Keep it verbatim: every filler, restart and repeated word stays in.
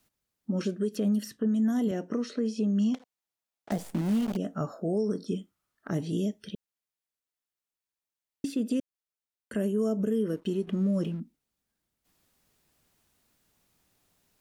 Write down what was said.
Может быть, они вспоминали о прошлой зиме, о снеге, о холоде, о ветре. Они сидели на краю обрыва перед морем.